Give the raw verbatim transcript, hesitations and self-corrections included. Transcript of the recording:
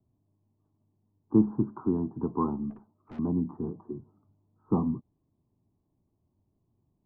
This has created a brand for many churches, some